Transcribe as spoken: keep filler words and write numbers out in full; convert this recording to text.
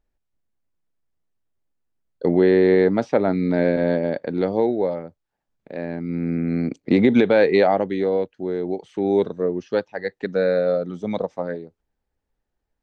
ومثلا آه، اللي هو آم، يجيب لي بقى ايه عربيات و- وقصور وشوية حاجات كده، لزوم الرفاهية.